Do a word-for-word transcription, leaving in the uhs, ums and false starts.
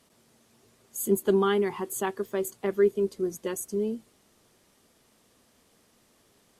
Since the miner had sacrificed everything to his destiny.